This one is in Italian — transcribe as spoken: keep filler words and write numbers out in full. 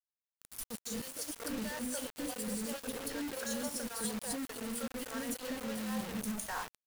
Questo